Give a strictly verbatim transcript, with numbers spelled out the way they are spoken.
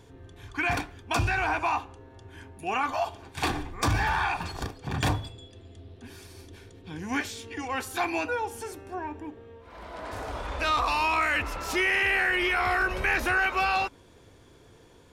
그래, 맘대로 해봐. 뭐라고? I wish you were someone else's problem. The hordes cheer your miserable